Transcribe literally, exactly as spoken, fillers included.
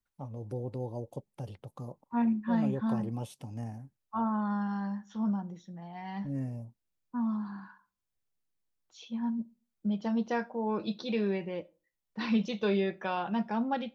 あの、暴動が起こったりとか、はいそういうのよくあはいはい。りましたね。ああ、そうなんですね。ええ、ああ、治安、めちゃめちゃこう、生きる上で大事というか、なんかあんまり